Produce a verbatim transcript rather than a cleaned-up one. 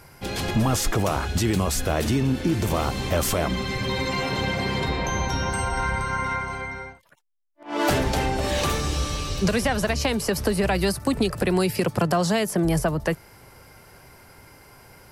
Москва девяносто один и два эф эм. Друзья, возвращаемся в студию «Радио Спутник». Прямой эфир продолжается. Меня зовут Татьяна.